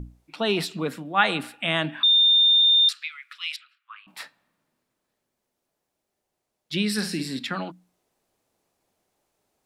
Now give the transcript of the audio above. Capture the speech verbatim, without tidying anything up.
replaced with life and be replaced with light. Jesus is eternal.